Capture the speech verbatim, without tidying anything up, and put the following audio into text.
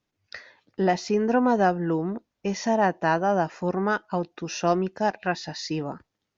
La síndrome de Bloom és heretada de forma autosòmica recessiva.